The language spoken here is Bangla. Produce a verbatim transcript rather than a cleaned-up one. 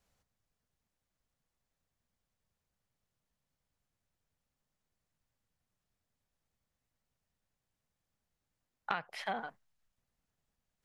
আচ্ছা।